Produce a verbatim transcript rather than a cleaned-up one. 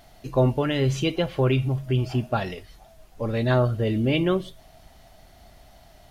Se compone de siete aforismos principales, ordenados del menos